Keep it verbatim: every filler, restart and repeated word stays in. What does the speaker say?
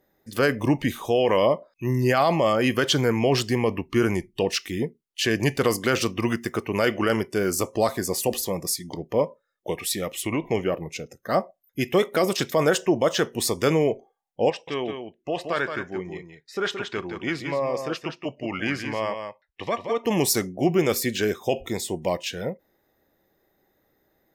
две групи хора няма и вече не може да има допирани точки, че едните разглеждат другите като най-големите заплахи за собствената си група, което си е абсолютно вярно, че е така. И той казва, че това нещо обаче е посадено още от по-старите войни. Срещу тероризма, срещу популизма. Това, което му се губи на Си Джей Хопкинс обаче,